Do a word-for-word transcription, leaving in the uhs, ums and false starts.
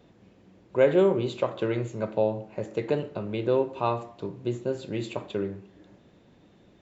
gradual restructuring Singapore has taken a middle path to business restructuring